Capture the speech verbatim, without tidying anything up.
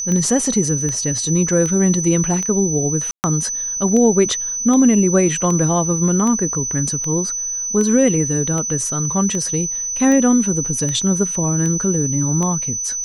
The necessities of this destiny drove her into the implacable war with France, a war which, nominally waged on behalf of monarchical principles, was really, though doubtless unconsciously, carried on for the possession of the foreign and colonial markets.